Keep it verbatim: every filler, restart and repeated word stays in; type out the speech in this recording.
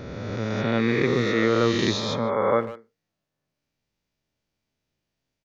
Finalmente consiguió la autorización.